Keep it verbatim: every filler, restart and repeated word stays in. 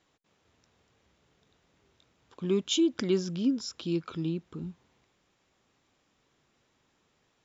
включить лезгинские клипы